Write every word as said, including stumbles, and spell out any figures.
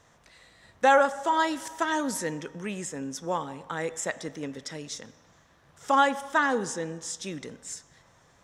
There are five thousand reasons why I accepted the invitation. five thousand students.